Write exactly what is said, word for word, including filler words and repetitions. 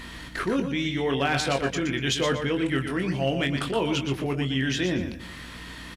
could be your last opportunity to start building your dream home and close before the year's end.